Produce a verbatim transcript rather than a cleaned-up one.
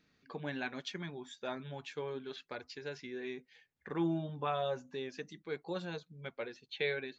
Como en la noche me gustan mucho los parches así de rumbas, de ese tipo de cosas, me parece chévere.